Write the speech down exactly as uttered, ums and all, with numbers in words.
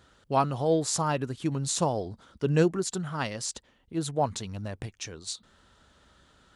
One whole side of the human soul, the noblest and highest, is wanting in their pictures.